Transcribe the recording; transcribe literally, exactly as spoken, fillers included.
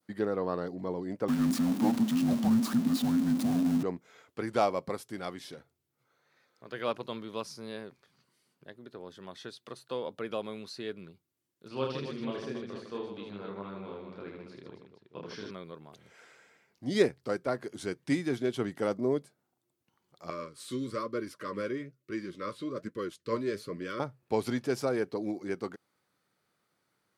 vygenerované umelou inteligenciou, to totiž notoricky pri svojich výtvoch ľuďom pridáva prsty navyše. No tak ale potom by vlastne, jak by to bolo, že mal šesť prstov a pridal mu siedmy. Zločinci by mali sedem prstov vygenerované umelou inteligenciou, lebo šesť majú normálne. Nie, to je tak, že ty ideš niečo vykradnúť, a sú zábery z kamery, prídeš na súd a ty povieš, to nie som ja, pozrite sa, je to... Je to...